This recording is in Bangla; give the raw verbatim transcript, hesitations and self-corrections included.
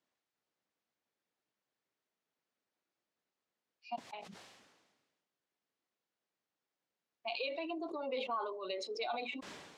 হ্যাঁ। হ্যাঁ, এটা কিন্তু তুমি বেশ ভালো বলেছ যে অনেক সম